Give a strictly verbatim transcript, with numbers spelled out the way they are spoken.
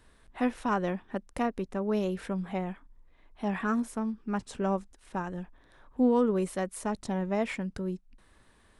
Her father had kept it away from her, her handsome, much-loved father, who always had such an aversion to it.